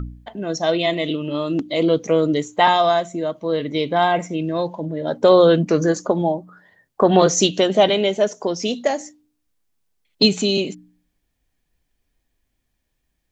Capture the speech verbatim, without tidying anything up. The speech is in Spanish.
no sabían el uno, el otro dónde estaba, si iba a poder llegar, si no, cómo iba todo. Entonces, como, como sí pensar en esas cositas y sí